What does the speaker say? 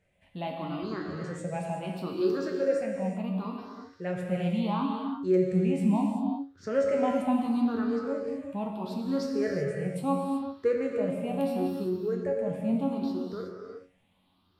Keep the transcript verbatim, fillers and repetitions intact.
La economía, en eso se basa de hecho, y hay dos sectores en concreto, la hostelería y el turismo, son los que más están temiendo ahora mismo por posibles cierres. De hecho, temen por cierres el cincuenta por ciento del sector